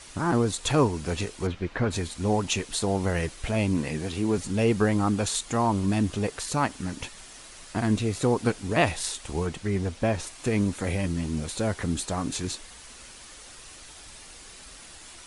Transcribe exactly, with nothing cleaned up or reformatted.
I was told that it was because his lordship saw very plainly that he was labouring under strong mental excitement, and he thought that rest would be the best thing for him in the circumstances.